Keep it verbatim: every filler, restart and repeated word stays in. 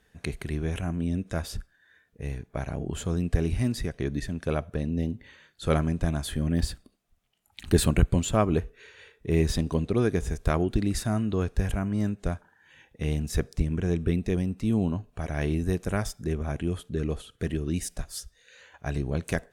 que escribe herramientas eh, para uso de inteligencia, que ellos dicen que las venden solamente a naciones que son responsables. Eh, se encontró de que se estaba utilizando esta herramienta en septiembre del veinte veintiuno para ir detrás de varios de los periodistas, al igual que